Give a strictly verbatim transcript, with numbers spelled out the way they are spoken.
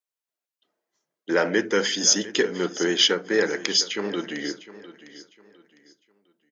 La métaphysique ne peut échapper à la question de Dieu.